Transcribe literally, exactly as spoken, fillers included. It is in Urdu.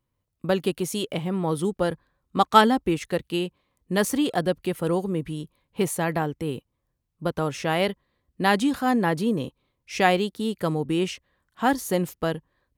بلکہ کسی اہم موضوع پر مقالہ پیش کرکے نثری ادب کے فروغ میں بھی حصہ ڈالتے بطور شاعر ناجی خان ناجی نے شاعری کی کم و بیش ہر صنف پر